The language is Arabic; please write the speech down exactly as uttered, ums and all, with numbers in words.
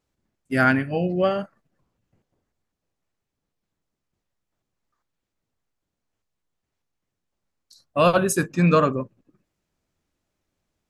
يعني هو اه ليه ستين درجة.